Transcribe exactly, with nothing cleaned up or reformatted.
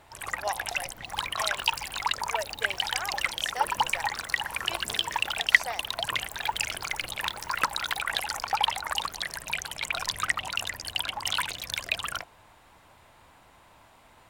wildlife. And what they found in the study is that fifty percent